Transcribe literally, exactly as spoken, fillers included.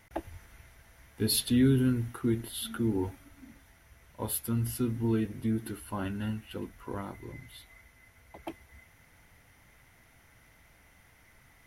The student quit school, ostensibly due to financial problems.